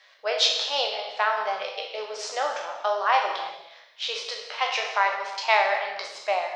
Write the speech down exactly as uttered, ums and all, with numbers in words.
When she came and found that it, it was Snowdrop, alive again, she stood petrified with terror and despair.